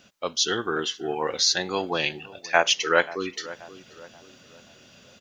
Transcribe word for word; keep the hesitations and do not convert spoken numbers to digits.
Observers wore a single wing attached directly to